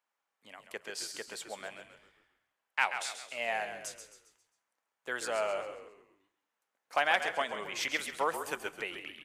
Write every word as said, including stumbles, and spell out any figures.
you know, get this get this woman out. And there's a climactic point in the movie. She gives birth to the baby.